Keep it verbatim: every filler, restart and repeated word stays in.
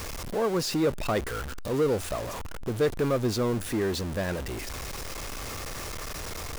Or was he a piker, a little fellow, the victim of his own fears and vanities?